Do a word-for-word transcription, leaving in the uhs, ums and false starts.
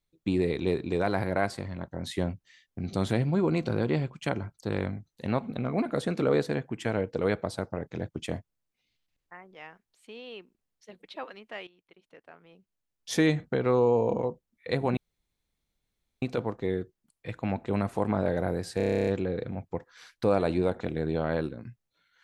pide, le, le da las gracias en la canción. Entonces es muy bonita, deberías escucharla. Te- en, ot- en alguna ocasión te la voy a hacer escuchar, a ver, te la voy a pasar para que la escuches. Ah, ya. Sí, se escucha bonita y triste también. Sí, pero es bonita porque es como que una forma de agradecerle, digamos, por toda la ayuda que le dio a él.